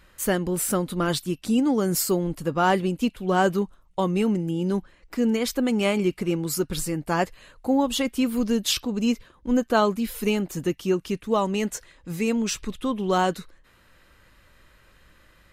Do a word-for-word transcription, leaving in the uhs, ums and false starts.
Samble São Tomás de Aquino lançou um trabalho intitulado Ó Meu Menino, que nesta manhã lhe queremos apresentar com o objetivo de descobrir um Natal diferente daquele que atualmente vemos por todo o lado